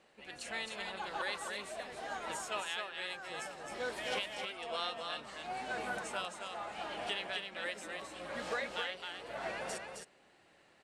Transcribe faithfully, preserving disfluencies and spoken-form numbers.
The training and the racing is so aggravating because you can't do what you love, and, and so, so getting back into racing, you break, right? I, I,